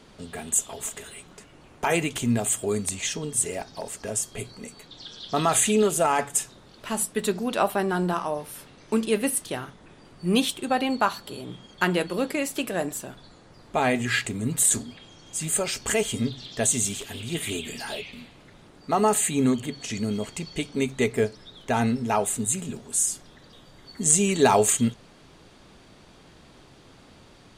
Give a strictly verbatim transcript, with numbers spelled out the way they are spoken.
und ganz aufgeregt. Beide Kinder freuen sich schon sehr auf das Picknick. Mama Fino sagt: Passt bitte gut aufeinander auf. Und ihr wisst ja, nicht über den Bach gehen. An der Brücke ist die Grenze. Beide stimmen zu. Sie versprechen, dass sie sich an die Regeln halten. Mama Fino gibt Gino noch die Picknickdecke, dann laufen sie los. Sie laufen